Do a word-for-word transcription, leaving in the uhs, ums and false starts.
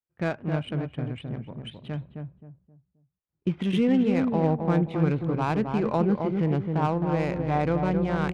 naša večerašnja gošća. Istraživanje o kojem ćemo razgovarati odnosi se na stavove, verovanja